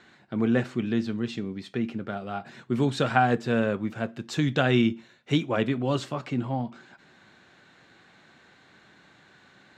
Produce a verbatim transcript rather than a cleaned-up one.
and we're left with Liz and Rishi. We'll be speaking about that. We've also had uh, we've had the two day heat wave. It was fucking hot.